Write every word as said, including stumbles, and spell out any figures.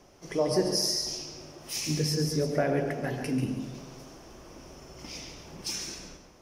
closets. This is your private balcony.